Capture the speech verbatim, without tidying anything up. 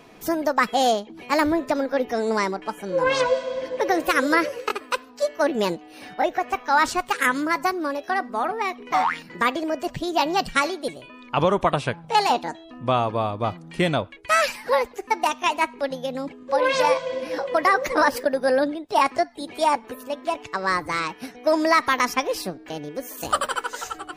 পছন্দ বাহে এলা মুই কেমন করি কং নয় আমার পছন্দ না ওই কইছে আম্মা কি করবেন ওই কথা কওয়ার সাথে আম্মা জান মনে করে বড় একটা বাড়ির মধ্যে ফ্রিজ আনিয়ে ঢালি দিলে আবারও পাটা শাক প্লেট বাহ বাহ বাহ খেয়ে নাও দেখায় দাঁত পড়ে গেল পয়সা ওটাও খাওয়া শুরু করলো কিন্তু এত তিতে আর পিছলে কি আর খাওয়া যায় কমলা পাটা শাকের সুখ নি বুঝছে